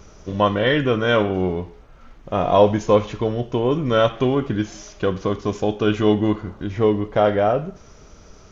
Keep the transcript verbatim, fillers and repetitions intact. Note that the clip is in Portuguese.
uma merda, né? O, a, a Ubisoft como um todo, não é à toa que, eles, que a Ubisoft só solta jogo, jogo cagado.